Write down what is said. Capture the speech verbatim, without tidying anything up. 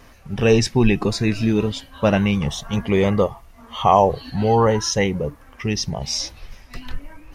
Reiss publicó seis libros para niños, incluyendo "How Murray Saved Christmas".